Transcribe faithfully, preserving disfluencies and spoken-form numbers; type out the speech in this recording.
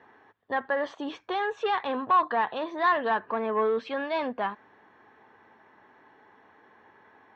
La persistencia en boca es larga con evolución lenta.